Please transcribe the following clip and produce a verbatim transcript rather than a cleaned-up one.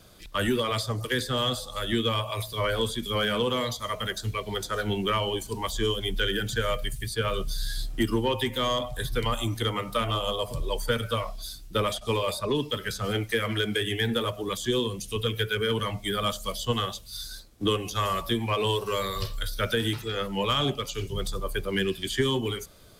Ajuda a les empreses, ajuda als treballadors i treballadores. Ara, per exemple, començarem un grau de formació en intel·ligència artificial i robòtica. Estem incrementant l'oferta de l'Escola de Salut, perquè sabem que amb l'envelliment de la població, doncs, tot el que té a veure amb cuidar les persones doncs, té un valor estratègic molt alt, i per això hem començat a fer també nutrició. Volem